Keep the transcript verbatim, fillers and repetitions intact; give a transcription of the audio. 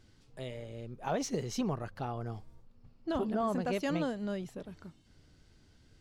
Eh, a veces decimos rascado, ¿no? No, la no, presentación quedé, me... no, no dice rascado.